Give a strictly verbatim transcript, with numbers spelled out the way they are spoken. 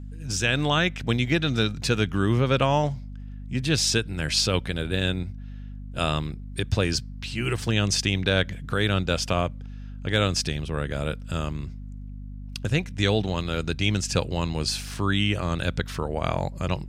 zen-like. When you get into to the groove of it all, you're just sitting there soaking it in. Um, it plays beautifully on Steam Deck, great on desktop. I got it on Steam's where I got it. Um, I think the old one, uh, the Demon's Tilt one, was free on Epic for a while. I don't